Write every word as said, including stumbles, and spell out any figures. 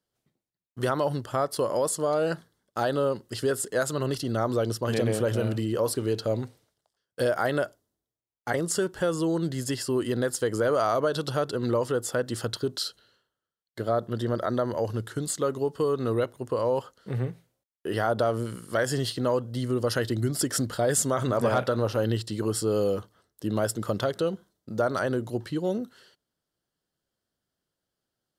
Wir haben auch ein paar zur Auswahl. Eine, ich will jetzt erstmal noch nicht die Namen sagen, das mache ich nee, dann nee, vielleicht, nee. wenn wir die ausgewählt haben. Äh, eine Einzelperson, die sich so ihr Netzwerk selber erarbeitet hat im Laufe der Zeit, die vertritt gerade mit jemand anderem auch eine Künstlergruppe, eine Rapgruppe auch. Mhm. Ja, da weiß ich nicht genau, die will wahrscheinlich den günstigsten Preis machen, aber ja. hat dann wahrscheinlich die größte, die meisten Kontakte. Dann eine Gruppierung,